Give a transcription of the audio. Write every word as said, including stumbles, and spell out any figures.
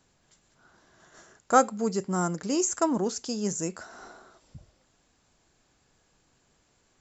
как будет на английском русский язык